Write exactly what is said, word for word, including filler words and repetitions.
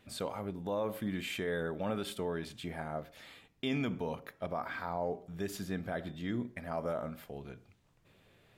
So I would love for you to share one of the stories that you have in the book about how this has impacted you and how that unfolded.